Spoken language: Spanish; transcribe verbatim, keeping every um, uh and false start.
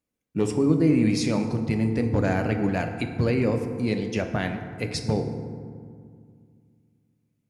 Los juegos de división contienen temporada regular y playoff y el Japan X-Bowl.